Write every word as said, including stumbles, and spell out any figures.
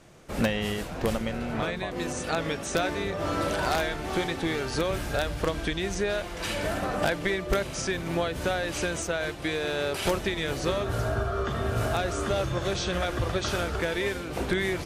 ในทัวร์นาเมนต์ My name is Ahmed Sadi. I am twenty-two years old. I am from Tunisia. I've been practicing Muay Thai since I'm fourteen years old. I started professional my professional career two years